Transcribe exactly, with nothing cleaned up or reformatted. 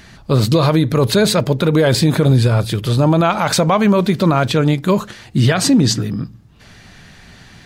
zdĺhavý proces a potrebuje aj synchronizáciu. To znamená, ak sa bavíme o týchto náčelníkoch, ja si myslím,